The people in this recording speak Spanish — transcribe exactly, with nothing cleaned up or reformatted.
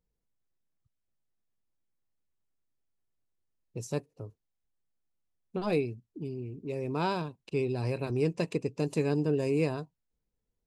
Exacto. No, y, y, y además que las herramientas que te están entregando en la I A